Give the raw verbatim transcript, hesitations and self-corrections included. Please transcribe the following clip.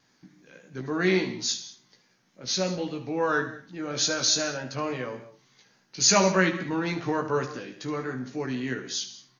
the Marines assembled aboard U S S San Antonio to celebrate the Marine Corps birthday, two hundred forty years.